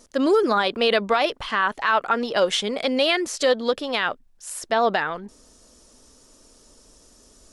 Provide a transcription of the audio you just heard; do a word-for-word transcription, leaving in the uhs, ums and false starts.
The moonlight made a bright path out on the ocean, and Nan stood looking out, spellbound.